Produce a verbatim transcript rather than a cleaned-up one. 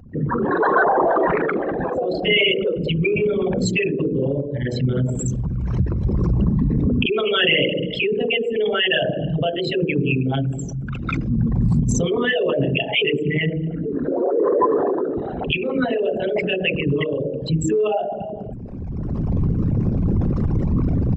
そして自分のしていることを話します。今まできゅうかげつの間、戸畑小学にいます。その間は長いですね。今までは楽しかったけど、実は